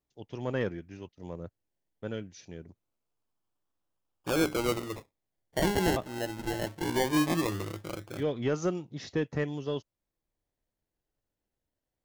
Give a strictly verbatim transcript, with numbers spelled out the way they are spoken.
oturmana yarıyor, düz oturmana. Ben öyle düşünüyorum. Evet, olabilir. Hangi mevsimler güzel? Yazın değil mi zaten? Yok, yazın işte Temmuz, Ağustos